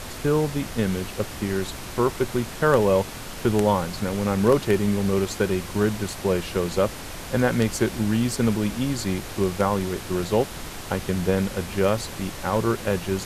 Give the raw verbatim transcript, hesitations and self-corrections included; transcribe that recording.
till the image appears perfectly parallel to the lines. Now when I'm rotating, you'll notice that a grid display shows up, and that makes it reasonably easy to evaluate the result. I can then adjust the outer edges